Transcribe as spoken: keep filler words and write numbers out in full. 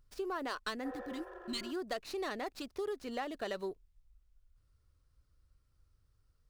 పశ్చిమాన అనంతపురం మరియు దక్షిణాన చిత్తూరు జిల్లాలు కలవు.